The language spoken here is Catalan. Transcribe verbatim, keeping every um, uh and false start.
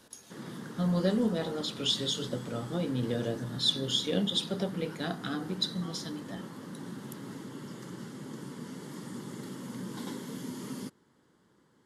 El model obert dels processos de prova i millora de les solucions es pot aplicar a àmbits com la sanitat.